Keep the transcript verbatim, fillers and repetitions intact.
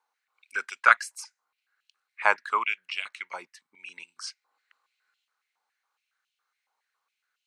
that the texts had coded Jacobite meanings.